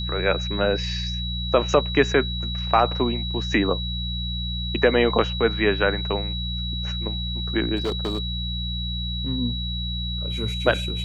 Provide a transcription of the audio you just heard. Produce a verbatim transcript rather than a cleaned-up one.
por acaso, mas só, só porque isso é de fato impossível. E também eu gosto de viajar, então não, não podia viajar tudo. Uhum. Tá, justo, justo, justo.